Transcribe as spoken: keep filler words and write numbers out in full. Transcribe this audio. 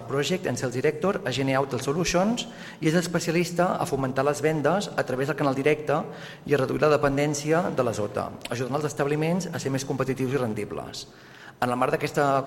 Project and Sales Director a Gene Auto Solutions i és especialista a fomentar les vendes a través del canal directe i a reduir la dependència de la sota, ajudant els establiments a ser més competitius i rendibles. En el marc d'aquesta